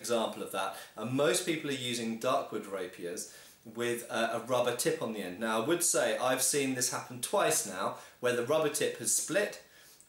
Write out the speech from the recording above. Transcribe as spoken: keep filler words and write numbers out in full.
example of that. And most people are using darkwood rapiers with a, a rubber tip on the end. Now I would say I've seen this happen twice now, where the rubber tip has split